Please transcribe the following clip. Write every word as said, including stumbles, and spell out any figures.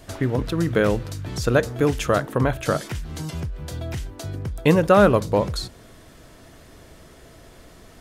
If we want to rebuild, select Build Track from F track. In the dialog box,